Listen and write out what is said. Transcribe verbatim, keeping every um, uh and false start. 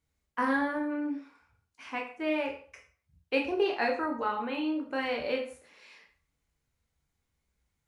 Um, hectic. It can be overwhelming, but it's